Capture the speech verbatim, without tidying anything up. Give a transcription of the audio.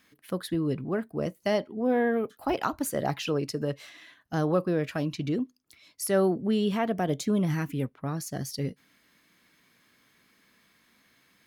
folks we would work with that were quite opposite, actually, to the uh, work we were trying to do. So we had about a two and a half year process to